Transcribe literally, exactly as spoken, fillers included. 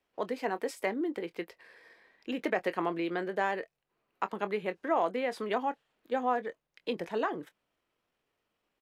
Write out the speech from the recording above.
Och det känner att det stämmer inte riktigt. Lite bättre kan man bli, men det där att man kan bli helt bra, det är som jag har, jag har inte talang.